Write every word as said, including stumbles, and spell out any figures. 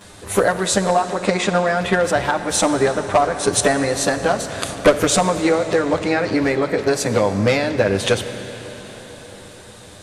For every single application around here, as I have with some of the other products that Stanley has sent us. But for some of you out there looking at it, you may look at this and go, man, that is just